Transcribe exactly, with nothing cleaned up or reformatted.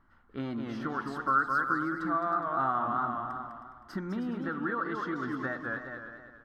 in short spurts for Utah. Um, to me, the real issue is that